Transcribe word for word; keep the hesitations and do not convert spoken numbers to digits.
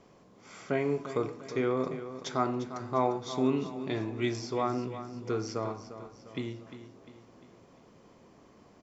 Frank Cloutier, Chan Hao Soon, and Ridzwan Dzafir.